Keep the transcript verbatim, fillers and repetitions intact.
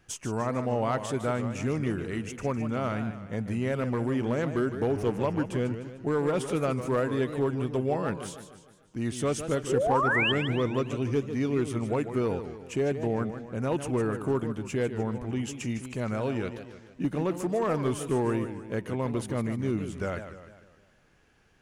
Geronimo Oxidine Junior, age twenty-nine, and Deanna Marie Lambert, both of Lumberton, were arrested on Friday according to the warrants. The suspects are part of a ring who allegedly hit dealers in Whiteville, Chadbourne, and elsewhere, according to Chadbourne Police Chief Ken Elliott. You can look for more on this story at columbus county news dot com.